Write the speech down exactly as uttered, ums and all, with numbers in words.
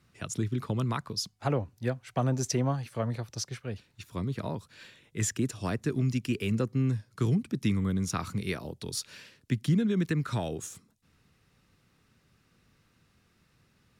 Herzlich willkommen, Markus. Hallo, ja, spannendes Thema. Ich freue mich auf das Gespräch. Ich freue mich auch. Es geht heute um die geänderten Grundbedingungen in Sachen E-Autos. Beginnen wir mit dem Kauf.